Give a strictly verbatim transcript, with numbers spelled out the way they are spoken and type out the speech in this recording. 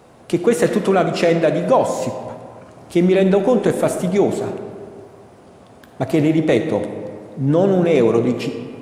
che questa è tutta una vicenda di gossip, che mi rendo conto è fastidiosa, ma che, ripeto, non un euro di